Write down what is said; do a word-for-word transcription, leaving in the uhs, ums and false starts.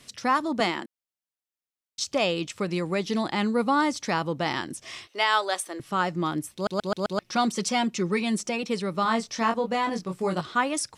travel ban. Stage for the original and revised travel bans. Now, less than five months, Trump's attempt to reinstate his revised travel ban is before the highest